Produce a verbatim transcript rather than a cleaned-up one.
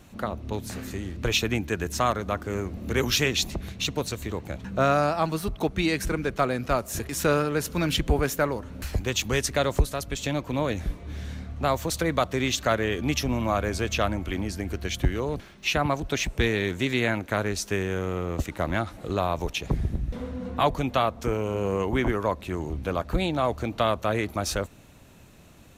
Ca poți să fii președinte de țară dacă reușești și poți să fii rocker. Uh, am văzut copii extrem de talentați. Să le spunem și povestea lor. Deci băieții care au fost azi pe scenă cu noi, da, au fost trei bateriști care niciunul nu are zece ani împliniți din câte știu eu și am avut-o și pe Vivian, care este uh, fiica mea, la voce. Au cântat uh, We Will Rock You de la Queen, au cântat I Hate Myself.